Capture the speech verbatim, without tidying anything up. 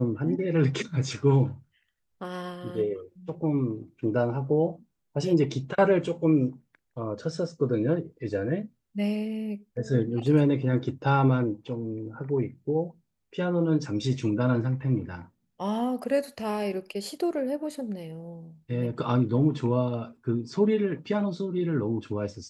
좀 한계를 느껴가지고 아, 이제 조금 중단하고 사실 이제 기타를 조금 어, 쳤었거든요 예전에. 네. 그래서 요즘에는 그냥 기타만 좀 하고 있고 피아노는 잠시 중단한 상태입니다. 아, 그래도 다 이렇게 시도를 해보셨네요. 네. 예, 그, 아니 너무 좋아 그 소리를 피아노 소리를 너무 좋아했었어요.